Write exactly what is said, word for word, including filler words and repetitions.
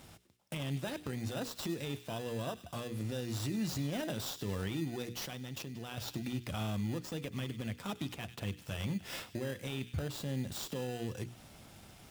And that brings us to a follow-up of the Zooziana story, which I mentioned last week. Um, looks like it might have been a copycat type thing, where a person stole